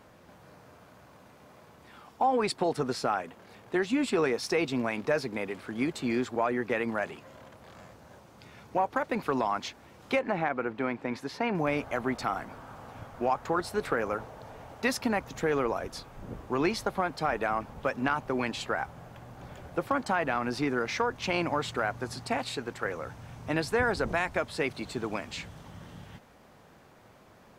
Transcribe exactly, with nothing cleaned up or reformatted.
Always pull to the side. There's usually a staging lane designated for you to use while you're getting ready. While prepping for launch, get in the habit of doing things the same way every time. Walk towards the trailer, disconnect the trailer lights, release the front tie-down, but not the winch strap. The front tie-down is either a short chain or strap that's attached to the trailer and is there as a backup safety to the winch.